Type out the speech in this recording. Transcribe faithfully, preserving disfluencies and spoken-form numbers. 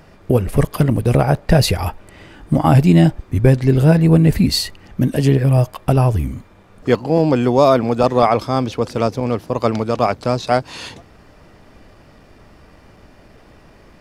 والفرقة المدرعة التاسعة، معاهدين ببذل الغالي والنفيس من أجل العراق العظيم. يقوم اللواء المدرع الخامس والثلاثون الفرقة المدرعة التاسعة